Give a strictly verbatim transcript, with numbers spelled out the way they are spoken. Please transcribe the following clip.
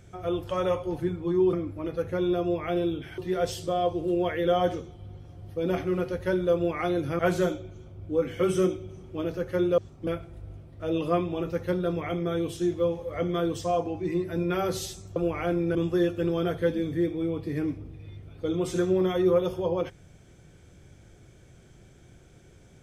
القلق في البيوت، ونتكلم عن الحزن أسبابه وعلاجه. فنحن نتكلم عن الحزن والحزن، ونتكلم عن الغم، ونتكلم عما يصيب عما يصاب به الناس عن من ضيق ونكد في بيوتهم. فالمسلمون أيها الأخوة